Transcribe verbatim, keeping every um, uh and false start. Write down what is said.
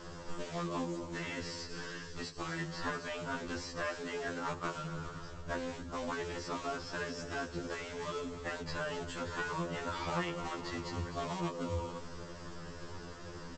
all of this, despite having understanding and and awareness, Allah says that they will enter into hell in high quantity, all of them.